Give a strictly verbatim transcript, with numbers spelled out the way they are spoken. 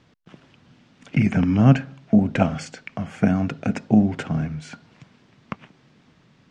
Either mud or dust are found at all times.